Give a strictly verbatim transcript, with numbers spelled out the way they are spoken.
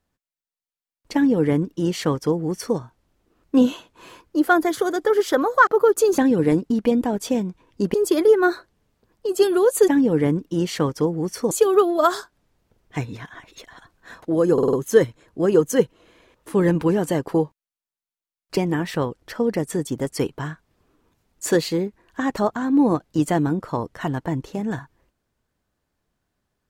张友仁已手足无措。你你方才说的都是什么话？不够尽。张友仁一边道歉一边竭力吗？已经如此。张友仁已手足无措。羞辱我！哎呀哎呀，我有罪，我有罪，夫人不要再哭。真拿手抽着自己的嘴巴。此时阿桃阿莫已在门口看了半天了。